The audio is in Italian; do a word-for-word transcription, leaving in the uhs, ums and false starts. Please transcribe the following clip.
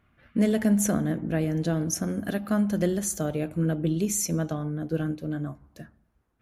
Nella canzone Brian Johnson racconta della storia con una bellissima donna durante una notte.